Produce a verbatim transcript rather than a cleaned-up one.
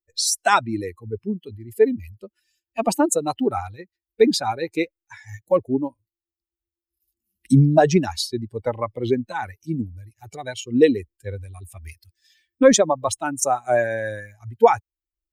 stabile come punto di riferimento, è abbastanza naturale pensare che qualcuno immaginasse di poter rappresentare i numeri attraverso le lettere dell'alfabeto. Noi siamo abbastanza eh, abituati